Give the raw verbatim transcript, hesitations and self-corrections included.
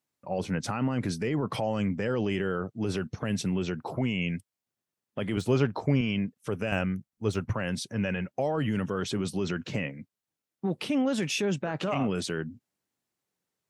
alternate timeline, because they were calling their leader Lizard Prince and Lizard Queen. Like it was Lizard Queen for them, Lizard Prince, and then in our universe it was Lizard King. Well, King Lizard shows back King up. King Lizard.